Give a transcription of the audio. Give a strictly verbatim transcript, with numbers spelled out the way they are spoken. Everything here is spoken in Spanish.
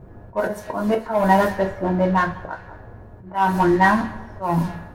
corresponde a una adaptación del Ansbach, Da Mon Lang Son.